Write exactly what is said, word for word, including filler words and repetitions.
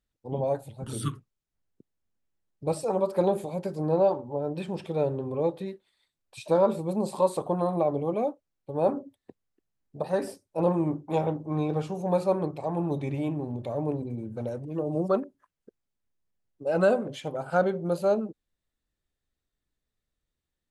انا معاك في الحته دي. بالظبط. بس انا بتكلم في حته ان انا ما عنديش مشكله ان مراتي تشتغل في بيزنس خاص اكون انا اللي عامله لها. تمام. بحيث انا م- يعني من اللي بشوفه مثلا من تعامل مديرين وتعامل البني ادمين عموما، انا مش هبقى حابب مثلا